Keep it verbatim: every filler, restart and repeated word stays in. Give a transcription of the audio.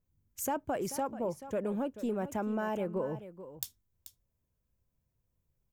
sappo e soɓɓo to ɗum hokkima tammare go'o.